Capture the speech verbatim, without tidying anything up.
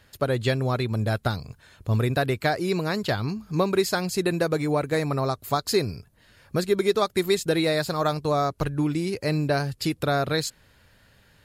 pada Januari mendatang. Pemerintah D K I mengancam memberi sanksi denda bagi warga yang menolak vaksin. Meski begitu, aktivis dari Yayasan Orang Tua Peduli, Endah Citra Res